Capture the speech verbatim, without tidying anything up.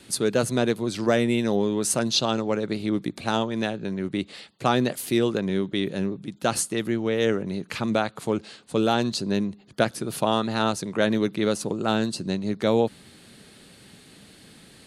So it doesn't matter if it was raining or it was sunshine or whatever, he would be plowing that, and he would be plowing that field, and it would be and it would be dust everywhere, and he'd come back for for lunch, and then back to the farmhouse, and Granny would give us all lunch, and then he'd go off.